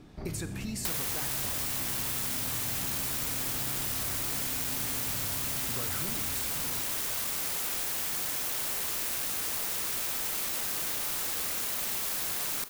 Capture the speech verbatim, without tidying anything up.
It's a piece of a backbone. But whose?